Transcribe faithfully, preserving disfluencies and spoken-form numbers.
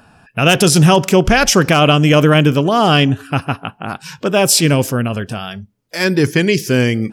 Now, that doesn't help Kilpatrick out on the other end of the line, but that's, you know, for another time. And if anything,